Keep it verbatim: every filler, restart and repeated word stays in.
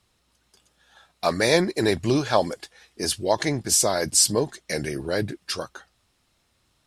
A man in a blue helmet is walking beside smoke and a red truck.